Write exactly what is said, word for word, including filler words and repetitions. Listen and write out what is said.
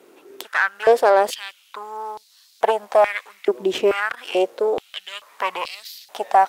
kita ambil salah satu printer untuk di-share, yaitu Adobe P D F. Kita